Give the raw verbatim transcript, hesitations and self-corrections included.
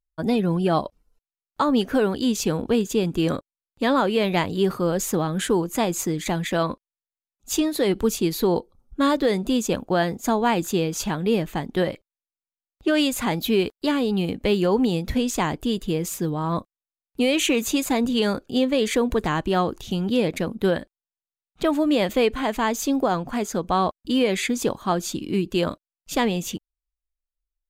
内容有：奥密克戎疫情未见顶，养老院染疫和死亡数再次上升；亲嘴不起诉，妈顿地检官遭外界强烈反对；又一惨剧，亚裔女被游民推下地铁死亡；纽约市七餐厅因卫生不达标停业整顿；政府免费派发新冠快测包，一月十九号起预定。下面请